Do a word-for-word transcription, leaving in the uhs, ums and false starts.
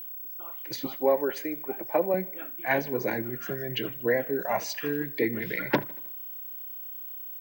This was well received with the public, as was Isaac's image of rather austere dignity.